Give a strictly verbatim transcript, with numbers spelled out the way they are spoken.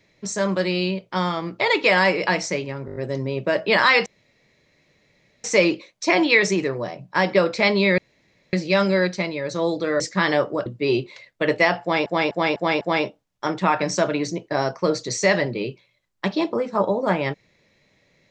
somebody, um, and again, I, I say younger than me, but you know, I would say ten years either way. I'd go ten years younger, ten years older is kind of what it would be. But at that point, point, point, point, point, I'm talking somebody who's uh, close to seventy. I can't believe how old I am.